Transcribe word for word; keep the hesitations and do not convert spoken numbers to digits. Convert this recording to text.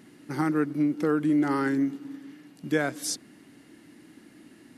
one hundred thirty-nine deaths.